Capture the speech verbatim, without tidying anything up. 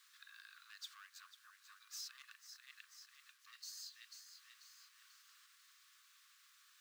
let's for example say that say that say that this this this